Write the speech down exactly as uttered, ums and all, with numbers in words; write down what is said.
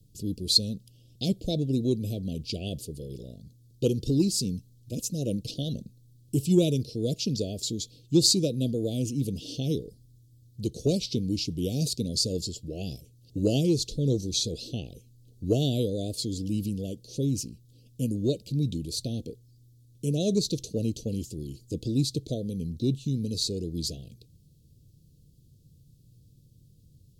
three percent, I probably wouldn't have my job for very long. But in policing, that's not uncommon. If you add in corrections officers, you'll see that number rise even higher. The question we should be asking ourselves is why? Why is turnover so high? Why are officers leaving like crazy? And what can we do to stop it? In August of twenty twenty-three, the police department in Goodhue, Minnesota resigned.